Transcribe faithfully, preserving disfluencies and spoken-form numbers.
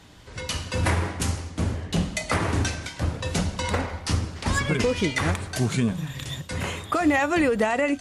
Kuhinja. Kuhinja. Ko ne voli udarati